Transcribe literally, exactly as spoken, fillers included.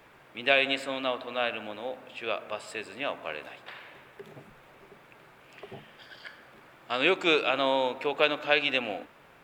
御台にその名を唱える者を主は罰せずには置かれない。あのよくあの教会の会議でも